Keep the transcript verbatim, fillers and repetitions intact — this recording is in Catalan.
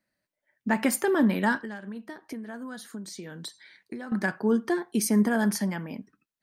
D'aquesta manera, l'ermita tindrà dues funcions: lloc de culte i centre d'ensenyament.